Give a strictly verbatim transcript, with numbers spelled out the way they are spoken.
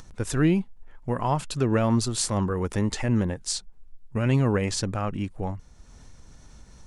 The three were off to the realms of slumber within ten minutes, running a race about equal.